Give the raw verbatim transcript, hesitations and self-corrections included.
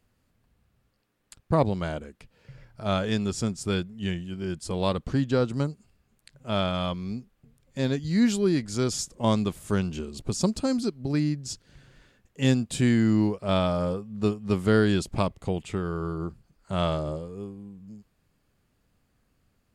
problematic uh, in the sense that you know, it's a lot of prejudgment, um, and it usually exists on the fringes, but sometimes it bleeds into uh, the the various pop culture uh,